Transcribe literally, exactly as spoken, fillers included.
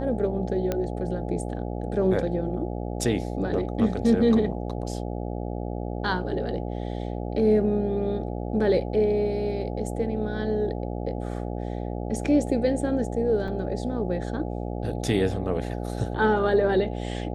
Me pregunto yo después la pista. Pregunto eh, yo, ¿no? Sí, vale. Lo, lo considero como, como eso. Ah, vale, vale. Eh, vale, eh, este animal... Eh, es que estoy pensando, estoy dudando. ¿Es una oveja? Sí, es una oveja. Ah, vale, vale.